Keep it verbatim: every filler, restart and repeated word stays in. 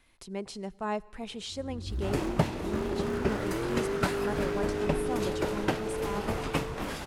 To mention the five precious shillings she gave, she couldn't refuse because mother wanted him so much more than his father.